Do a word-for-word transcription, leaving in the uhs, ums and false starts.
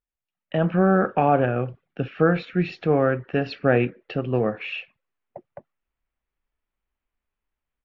Emperor Otto the First restored this right to Lorsch.